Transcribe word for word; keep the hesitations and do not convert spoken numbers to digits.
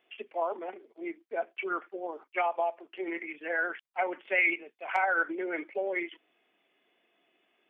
department. We've got three or four job opportunities there. I would say that the hire of new employees